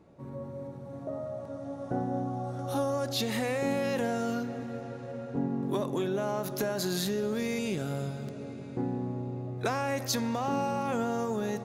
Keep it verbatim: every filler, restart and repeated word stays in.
Hold your head up. What we love tells us who we are. Light tomorrow with